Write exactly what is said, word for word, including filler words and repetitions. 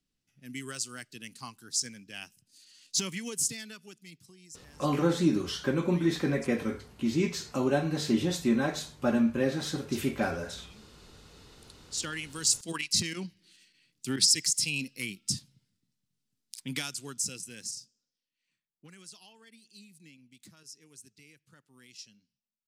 and be resurrected and conquer sin and death. So if you would stand up with me, please. Els residus que no complisquen aquests requisits hauran de ser gestionats per empreses certificades. Starting in verse forty-two through sixteen eight. And God's word says this. When it was already evening, because it was the day of preparation,